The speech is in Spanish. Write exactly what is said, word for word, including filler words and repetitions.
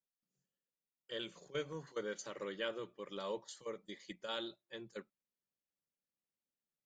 El juego fue desarrollado por la Oxford Digital Enterprises.